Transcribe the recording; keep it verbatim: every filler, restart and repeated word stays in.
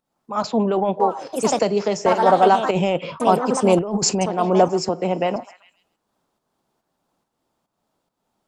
معصوم لوگوں کو اس طریقے سے ورغلاتے ہیں اور کتنے لوگ اس میں ملوث ہوتے ہیں بہنوں.